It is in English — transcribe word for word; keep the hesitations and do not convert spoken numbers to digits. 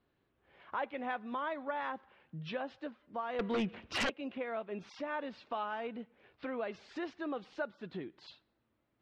I can have my wrath justifiably taken care of and satisfied through a system of substitutes.